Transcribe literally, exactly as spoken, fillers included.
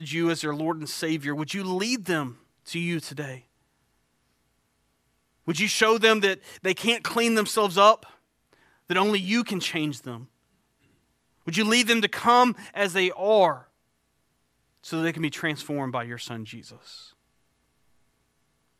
you as their Lord and Savior, would you lead them to you today? Would you show them that they can't clean themselves up, that only you can change them? Would you lead them to come as they are so that they can be transformed by your Son, Jesus?